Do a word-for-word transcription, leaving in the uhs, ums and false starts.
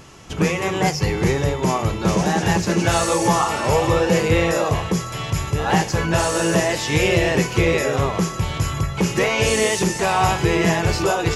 Screen unless they really wanna know. And that's another one over the hill. That's another less year to kill. Danish and coffee and a sluggish